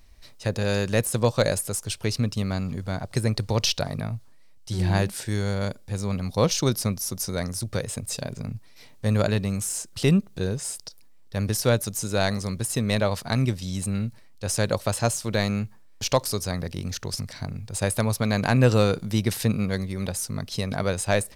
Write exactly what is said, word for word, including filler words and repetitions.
Ich hatte letzte Woche erst das Gespräch mit jemandem über abgesenkte Bordsteine, die mhm. halt für Personen im Rollstuhl sozusagen super essentiell sind. Wenn du allerdings blind bist, dann bist du halt sozusagen so ein bisschen mehr darauf angewiesen, dass du halt auch was hast, wo dein Stock sozusagen dagegen stoßen kann. Das heißt, da muss man dann andere Wege finden irgendwie, um das zu markieren. Aber das heißt,